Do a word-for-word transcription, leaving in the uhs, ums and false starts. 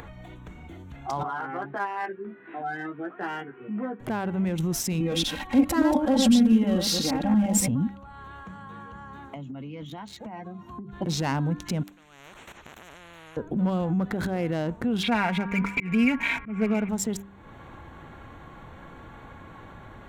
Olá, boa tarde. Olá, boa tarde. Boa tarde, meus docinhos. Então, as Marias chegaram, é assim? As Marias já chegaram. Já há muito tempo. Uma, uma carreira que já, já tem que seguir, mas agora vocês...